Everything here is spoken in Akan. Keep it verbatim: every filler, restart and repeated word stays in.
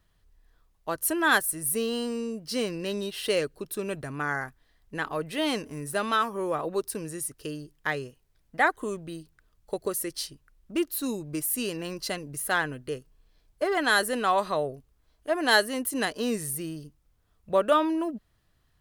Ɔtenaa ase dinn gyee n'ani hwɛɛ kutu no dɛm ara, na ɔdwenee nneɛma ahorow a obetumi de sika yi ayɛ. Da koro bi, kokosakyi bi tuu besii ne nkyɛn bisaa no dɛ, “Ebenadze na ɔhaw wo? Ebenadze nti na inndzidzi yi?” Bɔdɔm no